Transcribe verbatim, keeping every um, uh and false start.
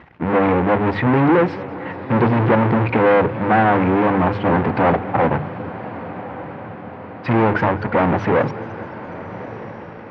de, de admisión de inglés, entonces ya no tienes que ver nada de idiomas durante toda la carrera. Sí, exacto, quedan vacías.